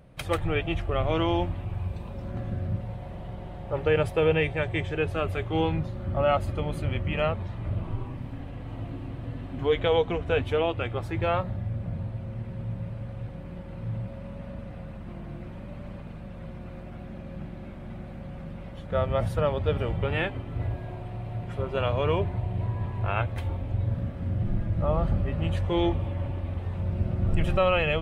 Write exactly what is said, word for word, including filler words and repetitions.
Svaknu jedničku nahoru. Mám tady nastavených nějakých šedesát sekund, ale já si to musím vypínat. Dvojka okruh, to je čelo, to je klasika. Čekám, až se nám otevře úplně. Už leze nahoru. Tak. A jedničku. Tím, že tam není